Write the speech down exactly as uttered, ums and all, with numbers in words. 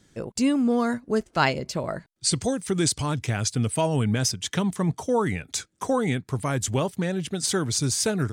Do more with Viator. Support for this podcast and the following message come from Corient. Corient provides wealth management services centered